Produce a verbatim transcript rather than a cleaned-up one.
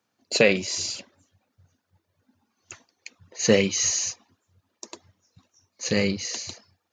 seis, seis, seis.